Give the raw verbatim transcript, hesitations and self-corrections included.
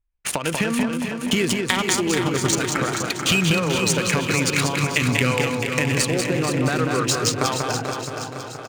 fun of him, he is absolutely one hundred percent correct. He knows that companies come and go, and his whole thing on the metaverse is about that.